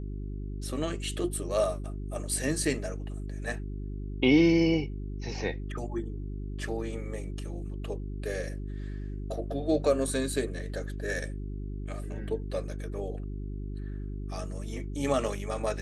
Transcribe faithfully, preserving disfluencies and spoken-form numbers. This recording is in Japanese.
その一つはあの先生になることなんだよね。ええー、先生。教員、教員免許を取って、国語科の先生になりたくて、あの、取ったんだけど、あの、い今の今まで